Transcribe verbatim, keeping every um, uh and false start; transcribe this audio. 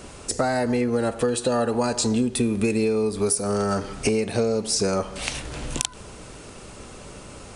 Inspired me when I first started watching YouTube videos was um, Ed Hub, so